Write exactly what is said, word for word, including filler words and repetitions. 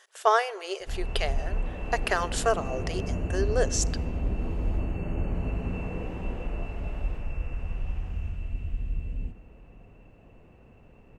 Find me, if you can, a Count Feraldi in the list.